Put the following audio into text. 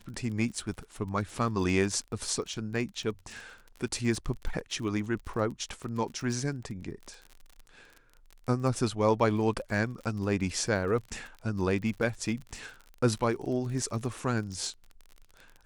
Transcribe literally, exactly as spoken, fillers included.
he meets with from my family is of such a nature that he is perpetually reproached for not resenting it. And that as well by Lord M. and Lady Sarah and Lady Betty, as by all his other friends.